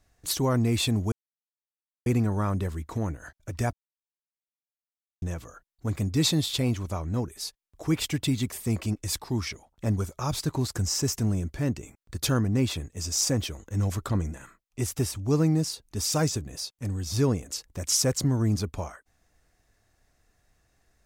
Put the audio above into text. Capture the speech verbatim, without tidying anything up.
to our nation waiting around every corner, adapt never. When conditions change without notice, quick strategic thinking is crucial, and with obstacles consistently impending, determination is essential in overcoming them. It's this willingness, decisiveness, and resilience that sets Marines apart.